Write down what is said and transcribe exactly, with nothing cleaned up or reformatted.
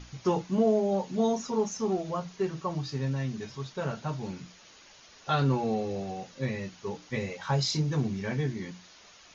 えっと、もう、もうそろそろ終わってるかもしれないんで、そしたら多分、あの、えっと、えー、配信でも見られるように